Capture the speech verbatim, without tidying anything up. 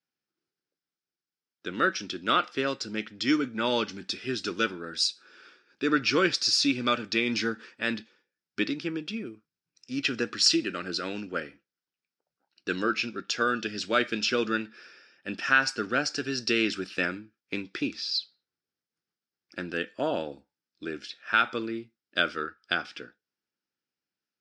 The merchant did not fail to make due acknowledgment to his deliverers. They rejoiced to see him out of danger, and, bidding him adieu, each of them proceeded on his own way. The merchant returned to his wife and children, and passed the rest of his days with them in peace. And they all lived happily ever after.